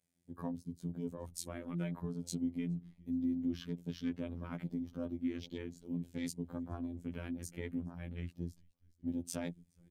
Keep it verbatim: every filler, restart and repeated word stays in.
bekommst du Zugriff auf zwei Online-Kurse zu Beginn, in denen du Schritt für Schritt deine Marketingstrategie erstellst und Facebook-Kampagnen für deinen Escape Room einrichtest. Mit der Zeit